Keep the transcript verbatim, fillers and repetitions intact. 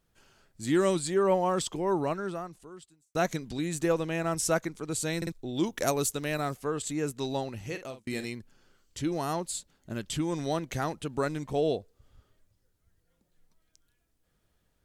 zero zero our score. Runners on first and second. Bleasdale the man on second for the Saints. Luke Ellis the man on first. He has the lone hit of the inning. Two outs and a two and one count to Brendan Cole.